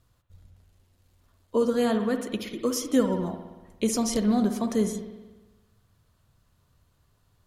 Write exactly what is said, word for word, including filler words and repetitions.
Audrey Alouette écrit aussi des romans, essentiellement de fantasy.